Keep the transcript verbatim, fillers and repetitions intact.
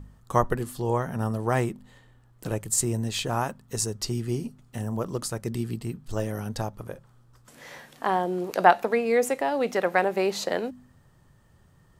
carpeted floor, and on the right that I could see in this shot is a T V and what looks like a D V D player on top of it. Um, about three years ago, we did a renovation.